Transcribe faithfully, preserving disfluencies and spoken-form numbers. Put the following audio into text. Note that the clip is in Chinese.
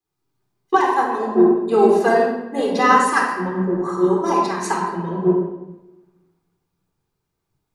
外藩蒙古又分内扎萨克蒙古和外扎萨克蒙古。